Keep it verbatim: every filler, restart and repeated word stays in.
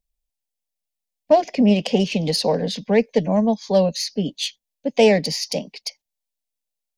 Both communication disorders break the normal flow of speech, but they are distinct.